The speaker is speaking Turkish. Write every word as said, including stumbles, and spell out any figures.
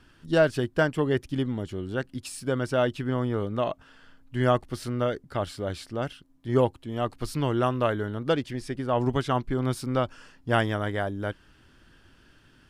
Gerçekten çok etkili bir maç olacak. İkisi de mesela iki bin on yılında Dünya Kupası'nda karşılaştılar. Yok, Dünya Kupası'nda Hollanda ile oynadılar. iki bin sekiz Avrupa Şampiyonası'nda yan yana geldiler.